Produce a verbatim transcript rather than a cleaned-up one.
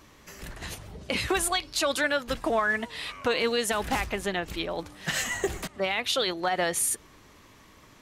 It was like Children of the Corn, but it was alpacas in a field. They actually let us